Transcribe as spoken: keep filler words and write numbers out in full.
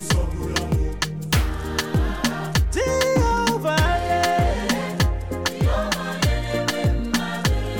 Só por amor. Jehovah,